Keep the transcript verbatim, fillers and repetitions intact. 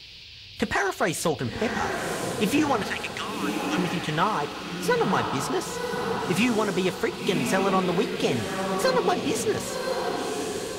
To paraphrase Salt and Pepper, if you want to take a guy home with you tonight, it's none of my business. If you want to be a freak and sell it on the weekend, it's none of my business.